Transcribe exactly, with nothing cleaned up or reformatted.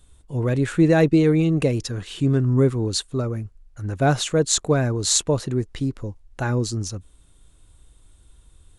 Already through the Iberian Gate a human river was flowing, and the vast red square was spotted with people, thousands of them.